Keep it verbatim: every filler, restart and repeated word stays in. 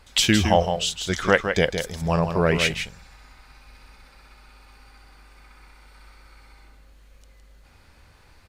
two holes to the correct depth in one operation.